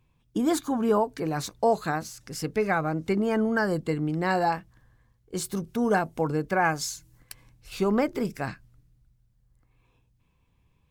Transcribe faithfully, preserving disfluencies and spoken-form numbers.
y descubrió que las hojas que se pegaban tenían una determinada estructura por detrás, geométrica.